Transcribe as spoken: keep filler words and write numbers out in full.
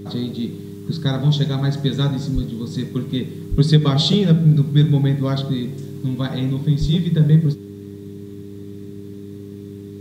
Aí de, que os caras vão chegar mais pesado em cima de você, porque por ser baixinho, no primeiro momento eu acho que não vai, é inofensivo, e também por